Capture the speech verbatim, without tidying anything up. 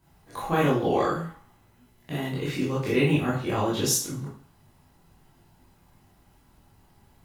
quite a lore. And if you look at any archaeologist,